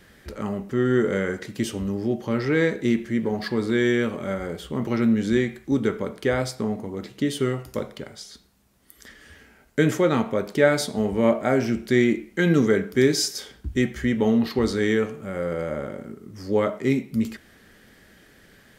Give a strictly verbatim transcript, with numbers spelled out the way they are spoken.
On peut euh, cliquer sur « Nouveau projet » et puis bon, choisir euh, soit un projet de musique ou de podcast. Donc, on va cliquer sur « Podcast ». Une fois dans « Podcast », on va ajouter une nouvelle piste et puis bon, choisir euh, « Voix et micro ».